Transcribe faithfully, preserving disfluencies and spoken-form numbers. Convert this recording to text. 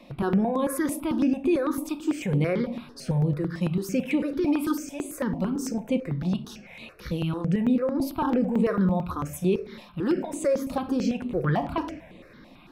notamment à sa stabilité institutionnelle, son haut degré de sécurité, mais aussi sa bonne santé publique. Créé en deux mille onze par le gouvernement princier, le Conseil stratégique pour l'attractivité